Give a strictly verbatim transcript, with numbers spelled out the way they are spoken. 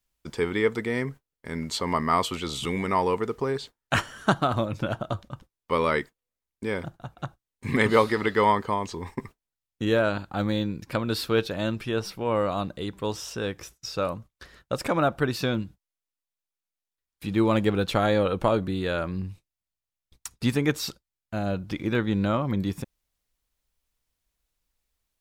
sensitivity of the game, and so my mouse was just zooming all over the place. Oh no! But like, yeah, maybe I'll give it a go on console. Yeah, I mean, coming to Switch and P S four on April sixth, so that's coming up pretty soon. If you do want to give it a try, it'll probably be. Um, do you think it's? Uh, do either of you know? I mean, do you think?